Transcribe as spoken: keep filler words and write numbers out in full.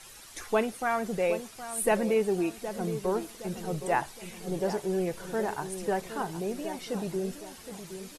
twenty-four hours a day, seven days a week, from birth until death. And it doesn't really occur to us to be like, huh, maybe I should be doing something.